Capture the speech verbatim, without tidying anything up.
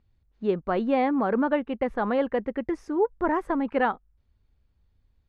என் பையன் மருமகள் கிட்ட சமையல் கத்துக்கிட்டு சூப்பரா சமைக்கிறான்.